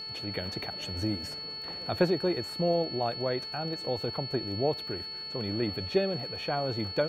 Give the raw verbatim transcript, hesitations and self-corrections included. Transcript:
until you're going to catch some Z's. Now physically it's small, lightweight, and it's also completely waterproof, so when you leave the gym and hit the showers you don't